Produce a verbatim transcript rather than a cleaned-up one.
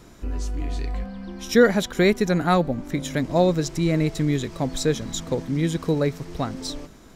This music. Stuart has created an album featuring all of his D N A to Music compositions called Musical Life of Plants.